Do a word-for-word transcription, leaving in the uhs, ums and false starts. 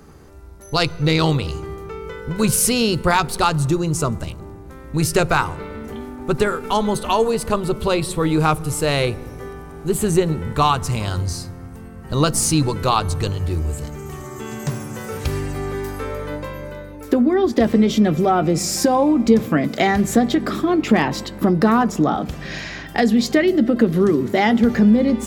Like Naomi, we see perhaps God's doing something. We step out. But there almost always comes a place where you have to say, this is in God's hands, and let's see what God's going to do with it. The world's definition of love is so different and such a contrast from God's love. As we study the book of Ruth and her committed